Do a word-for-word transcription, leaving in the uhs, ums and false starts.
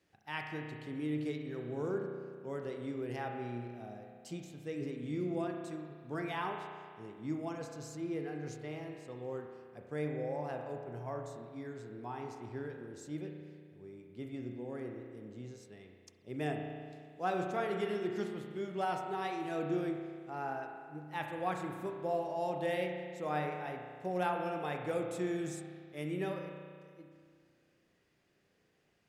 accurate to communicate your word. Lord, that you would have me uh, teach the things that you want to bring out, and that you want us to see and understand. So, Lord, I pray we'll all have open hearts and ears and minds to hear it and receive it. We give you the glory in, in Jesus' name. Amen. Well, I was trying to get into the Christmas mood last night, you know, doing, uh, after watching football all day, so I, I pulled out one of my go-tos, and, you know, it, it,